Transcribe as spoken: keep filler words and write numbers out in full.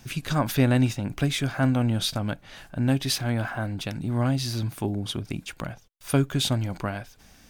If you can't feel anything, place your hand on your stomach and notice how your hand gently rises and falls with each breath. Focus on your breath